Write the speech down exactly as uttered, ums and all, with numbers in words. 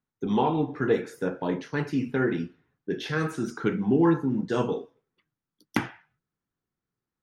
The model predicts that by twenty thirty, the chances could more than double.